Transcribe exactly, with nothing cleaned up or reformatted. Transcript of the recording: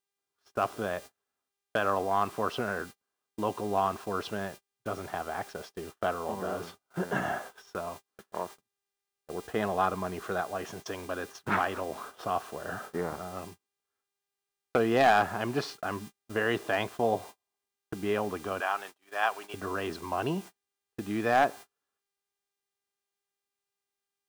stuff that federal law enforcement or local law enforcement doesn't have access to. Federal oh, does. Really? So awesome. We're paying a lot of money for that licensing, but it's vital software. Yeah. Um, so yeah, I'm just I'm very thankful to be able to go down and do that. We need to raise money to do that.